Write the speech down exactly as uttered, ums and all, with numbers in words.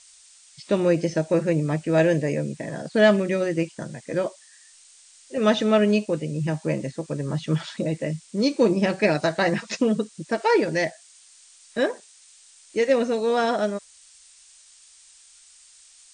人もいてさ、こういう風に薪割るんだよ、みたいな。それは無料でできたんだけど。で、マシュマロにこでにひゃくえんで、そこでマシュマロ焼いたり。にこにひゃくえんは高いなと思って。高いよね。んいや、でもそこは、あの、